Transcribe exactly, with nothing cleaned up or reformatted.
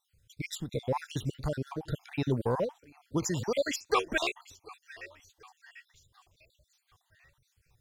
He's with the largest multinational company in the world, which is really stupid.